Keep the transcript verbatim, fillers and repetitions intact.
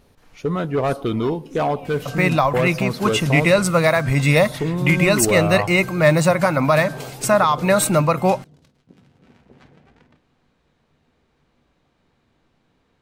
chemin du Ratonneau quarante-neuf पे lottery की कुछ डिटेल्स वगैरह भेजी है। डिटेल्स के अंदर एक मैनेजर का नंबर है। सर आपने उस नंबर को